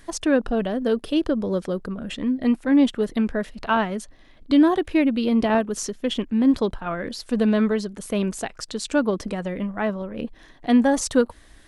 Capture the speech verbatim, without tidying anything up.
Gasteropoda, though capable of locomotion and furnished with imperfect eyes, do not appear to be endowed with sufficient mental powers for the members of the same sex to struggle together in rivalry, and thus to acquire